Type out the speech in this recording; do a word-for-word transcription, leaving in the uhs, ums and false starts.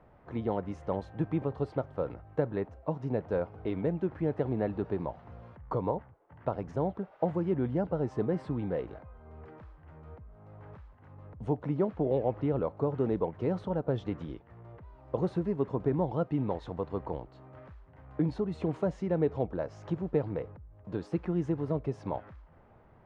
Client à distance depuis votre smartphone, tablette, ordinateur et même depuis un terminal de paiement. Comment? Par exemple, envoyez le lien par S M S ou email. Vos clients pourront remplir leurs coordonnées bancaires sur la page dédiée. Recevez votre paiement rapidement sur votre compte. Une solution facile à mettre en place qui vous permet de sécuriser vos encaissements,